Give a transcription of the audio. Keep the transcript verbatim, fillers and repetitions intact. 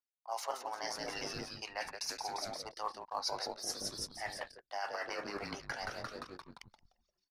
often known as electric codes without processes, and tab ability crime.